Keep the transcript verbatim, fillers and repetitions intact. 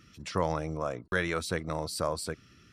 controlling like radio signals, cell signals,